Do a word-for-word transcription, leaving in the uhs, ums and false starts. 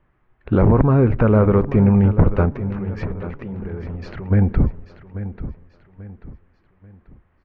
La forma del taladro tiene una importante influencia en el timbre del instrumento.